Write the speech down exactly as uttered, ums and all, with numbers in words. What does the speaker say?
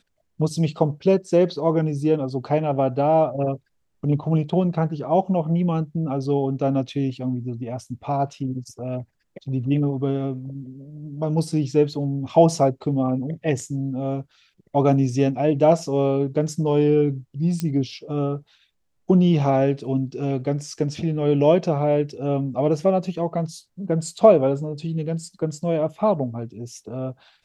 Musste mich komplett selbst organisieren, also keiner war da. Äh, von den Kommilitonen kannte ich auch noch niemanden, also und dann natürlich irgendwie so die ersten Partys, äh, so die Dinge über, man musste sich selbst um Haushalt kümmern, um Essen, äh, organisieren, all das, äh, ganz neue, riesige äh, Uni halt und äh, ganz, ganz viele neue Leute halt. Ähm, aber das war natürlich auch ganz, ganz toll, weil das natürlich eine ganz, ganz neue Erfahrung halt ist. Äh,